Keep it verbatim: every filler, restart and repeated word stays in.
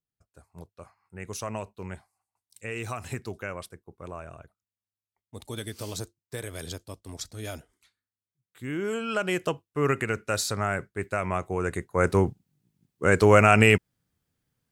Mutta niin kuin sanottu, niin ei ihan niin tukevasti kuin pelaaja-aika. Mutta kuitenkin tuollaiset terveelliset tottumukset on jäänyt. Kyllä niitä on pyrkinyt tässä näin pitämään kuitenkin, kun ei tule, ei tule enää niin